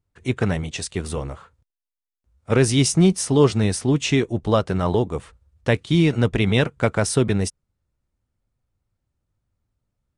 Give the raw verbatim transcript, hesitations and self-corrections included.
экономических зонах. Разъяснить сложные случаи уплаты налогов, такие, например, как особенность